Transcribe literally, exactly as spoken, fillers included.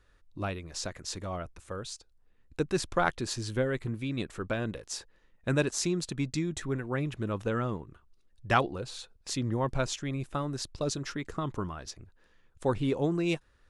lighting a second cigar at the first, that this practice is very convenient for bandits, and that it seems to be due to an arrangement of their own. Doubtless, Signor Pastrini found this pleasantry compromising, for he only